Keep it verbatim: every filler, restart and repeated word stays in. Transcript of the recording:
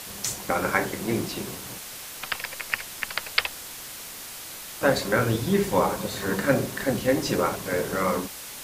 长得还挺硬气的。带什么样的衣服啊？就是看看天气吧。对，然后